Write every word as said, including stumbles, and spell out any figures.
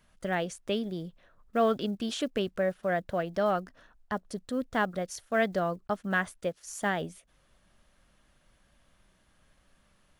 thrice daily, rolled in tissue paper for a toy dog, up to two tablets for a dog of Mastiff size.